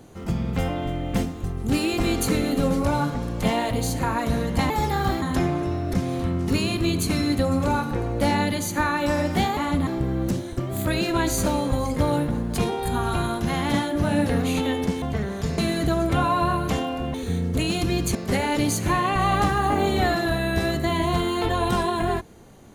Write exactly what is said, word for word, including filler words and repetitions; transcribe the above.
Lead me to the rock that is higher than I. Lead me to the rock that is higher than I. Free my soul, oh Lord, to come and worship. To the rock, lead me to that is higher.